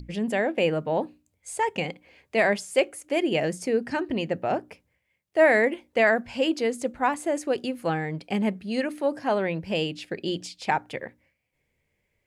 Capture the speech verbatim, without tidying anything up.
versions are available. Second, there are six videos to accompany the book. Third, there are pages to process what you've learned and a beautiful coloring page for each chapter.